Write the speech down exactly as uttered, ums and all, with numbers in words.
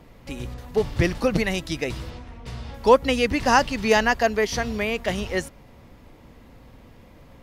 थी वो बिल्कुल भी नहीं की गई। कोर्ट ने यह भी कहा कि वियना कन्वेंशन में कहीं इस